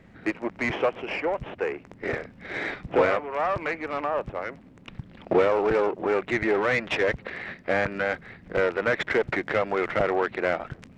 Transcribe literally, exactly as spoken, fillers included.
it would be such a short stay. Yeah. Well, well I'll make it another time. Well, we'll we'll give you a rain check, and uh, uh, the next trip you come, we'll try to work it out.